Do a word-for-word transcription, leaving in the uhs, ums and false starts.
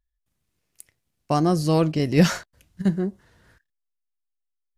Bana zor geliyor.